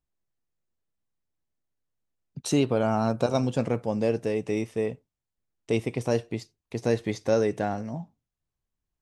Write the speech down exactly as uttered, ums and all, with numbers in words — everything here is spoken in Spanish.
Sí, para tarda mucho en responderte y te dice, te dice que está despis- que está despistada y tal, ¿no?